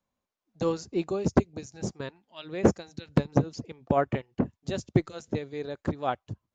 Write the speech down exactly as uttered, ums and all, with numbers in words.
Those egoistic businessmen always considered themselves important just because they wear a cravat.